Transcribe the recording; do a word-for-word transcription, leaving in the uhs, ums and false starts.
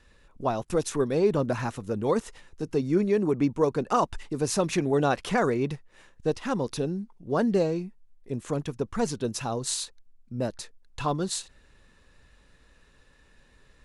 While threats were made on behalf of the North that the Union would be broken up if Assumption were not carried, that Hamilton, one day, in front of the President's house, met Thomas